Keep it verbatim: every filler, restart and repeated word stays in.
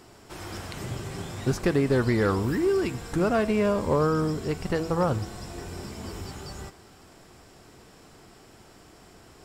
This could either be a really good idea or it could end the run.